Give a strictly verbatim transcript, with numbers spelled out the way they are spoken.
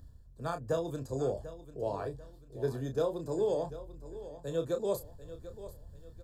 Do not delve into law. Why? Because if you delve into law, then you'll get lost.